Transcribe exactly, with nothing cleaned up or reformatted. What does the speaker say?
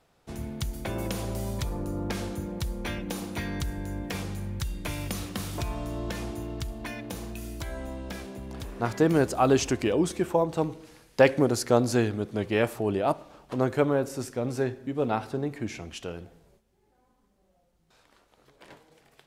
Nachdem wir jetzt alle Stücke ausgeformt haben, decken wir das Ganze mit einer Gärfolie ab und dann können wir jetzt das Ganze über Nacht in den Kühlschrank stellen.